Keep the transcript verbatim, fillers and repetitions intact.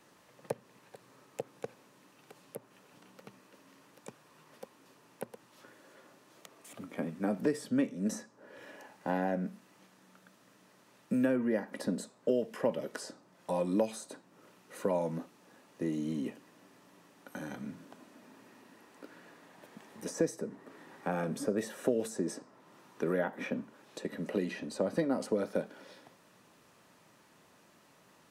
Okay, now this means um, no reactants or products are lost from the um, the system, um, so this forces the reaction to completion. So I think that's worth a